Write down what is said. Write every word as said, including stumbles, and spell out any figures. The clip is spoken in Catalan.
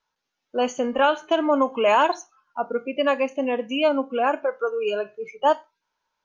Les centrals termonuclears aprofiten aquesta energia nuclear per produir electricitat.